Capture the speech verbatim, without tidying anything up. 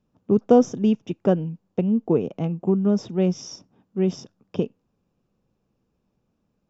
Lotus Leaf Chicken Png Kueh and Glutinous Rice Rice Cake